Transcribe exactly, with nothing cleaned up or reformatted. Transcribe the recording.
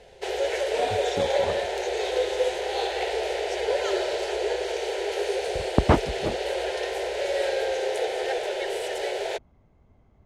It's so funny.